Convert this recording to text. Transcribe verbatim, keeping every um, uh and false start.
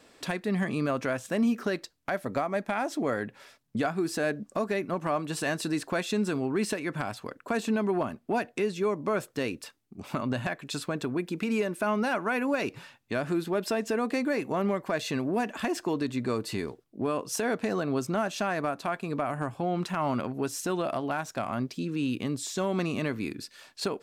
typed in her email address. Then he clicked, I forgot my password. Yahoo said, okay, no problem. Just answer these questions and we'll reset your password. Question number one, what is your birth date? Well, the hacker just went to Wikipedia and found that right away. Yahoo's website said, okay, great. One more question. What high school did you go to? Well, Sarah Palin was not shy about talking about her hometown of Wasilla, Alaska on T V in so many interviews. So